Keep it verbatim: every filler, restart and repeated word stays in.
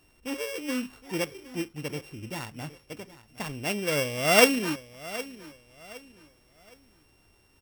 กูจะกูจะไปถือดาบนะแล้วก็สั่นแม่งเลย